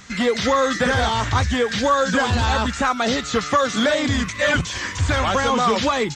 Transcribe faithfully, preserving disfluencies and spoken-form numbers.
Get word down, I get word on you every time I hit your first lady. Send rounds your way.